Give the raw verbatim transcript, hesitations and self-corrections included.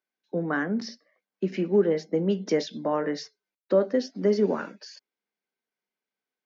humans i figures de mitges boles totes desiguals.